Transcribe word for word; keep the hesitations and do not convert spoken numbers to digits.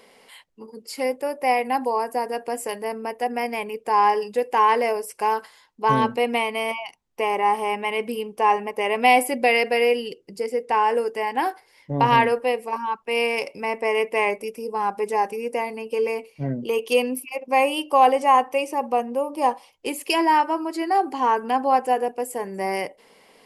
मुझे तो तैरना बहुत ज्यादा पसंद है। मतलब मैं नैनीताल जो ताल है उसका, वहां हम्म। पे मैंने तैरा है। मैंने भीमताल में तैरा। मैं ऐसे बड़े बड़े जैसे ताल होते हैं ना हम्म। हम्म। पहाड़ों पे, वहां पे मैं पहले तैरती थी, वहां पे जाती थी तैरने के लिए। हम्म। लेकिन फिर वही कॉलेज आते ही सब बंद हो गया। इसके अलावा मुझे ना भागना बहुत ज्यादा पसंद है।